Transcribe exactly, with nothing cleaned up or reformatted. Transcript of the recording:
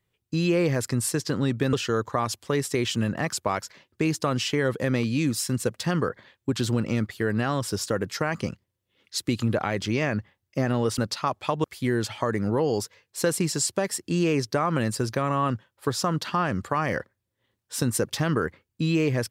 E A has consistently been the publisher across PlayStation and Xbox based on share of M A Us since September, which is when Ampere Analysis started tracking. Speaking to I G N, analyst in the top public peers Harding Rolls says he suspects E A's dominance has gone on for some time prior. Since September, E A has